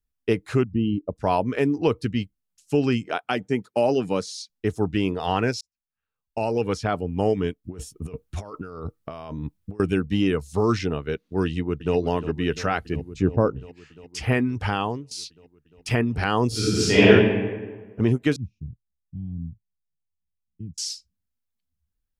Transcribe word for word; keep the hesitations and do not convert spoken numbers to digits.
it could be a problem. And look, to be fully, I think all of us, if we're being honest, all of us have a moment with the partner um, where there'd be a version of it where you would no longer be attracted to your partner. ten pounds, ten pounds is the standard. I mean, who gives a shit? Um, it's,